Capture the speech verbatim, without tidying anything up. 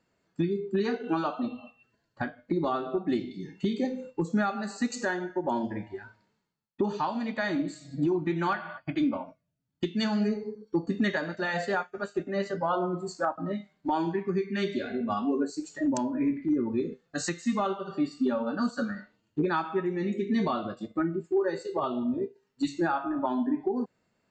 Clear, मतलब आपने thirty ball को प्ले किया, ठीक है, उसमें आपने सिक्स टाइम को बाउंड्री किया, तो how many times you did not hitting boundary, कितने होंगे, तो कितने टाइम, मतलब ऐसे आपके पास कितने ऐसे बॉल होंगे जिसपे आपने बाउंड्री को हिट नहीं किया। अरे बाबू अगर सिक्स टाइम बाउंड्री हिट किए होगे तो सिक्स ही बॉल को तो फेस किया होगा ना उस समय, लेकिन आपके रिमेनिंग कितने बॉल बचे, ट्वेंटी फोर ऐसे बॉल होंगे जिसमें आपने बाउंड्री को